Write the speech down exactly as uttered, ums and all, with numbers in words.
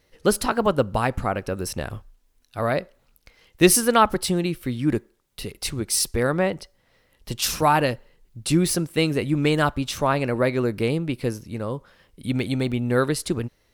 Let's talk about the byproduct of this now, all right? This is an opportunity for you to, to, to experiment, to try to do some things that you may not be trying in a regular game because, you know, you may, you may be nervous to, but